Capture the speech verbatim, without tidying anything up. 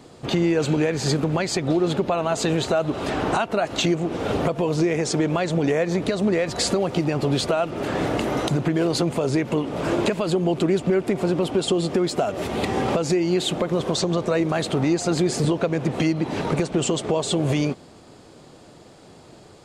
Que as mulheres se sintam mais seguras e que o Paraná seja um estado atrativo para poder receber mais mulheres e que as mulheres que estão aqui dentro do estado, que primeiro nós temos que fazer, quer fazer um bom turismo, primeiro tem que fazer para as pessoas do teu estado. Fazer isso para que nós possamos atrair mais turistas e esse deslocamento de P I B, para que as pessoas possam vir.